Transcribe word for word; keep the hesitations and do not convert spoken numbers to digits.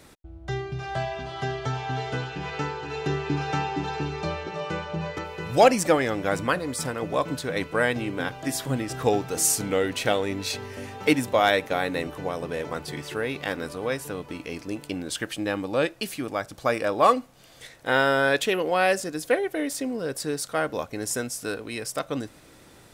What is going on, guys? My name is Tanner. Welcome to a brand new map. This one is called the Snow Challenge. It is by a guy named Koala Bear one two three, and as always there will be a link in the description down below if you would like to play along. Uh, achievement wise, it is very very similar to Skyblock in a sense that we are stuck on the